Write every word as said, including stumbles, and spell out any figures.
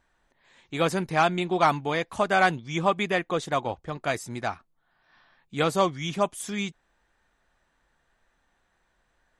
이것은 대한민국 안보에 커다란 위협이 될 것이라고 평가했습니다. 이어서 위협 수위